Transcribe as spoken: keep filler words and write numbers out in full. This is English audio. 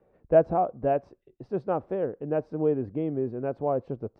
That's how, that's, it's just not fair. And that's the way this game is. And that's why it's just a